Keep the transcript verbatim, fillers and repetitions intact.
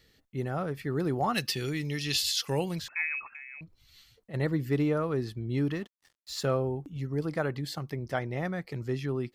you know, if you really wanted to, and you're just scrolling, and every video is muted. So you really got to do something dynamic and visually